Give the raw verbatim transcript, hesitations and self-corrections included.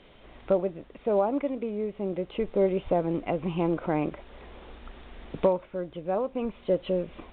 But with so I'm going to be using the two thirty-seven as a hand crank, both for developing stitches